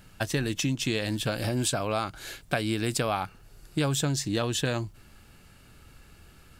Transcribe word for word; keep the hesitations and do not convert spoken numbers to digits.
或者你專注嘅享受啦。第二你就話憂傷時憂傷，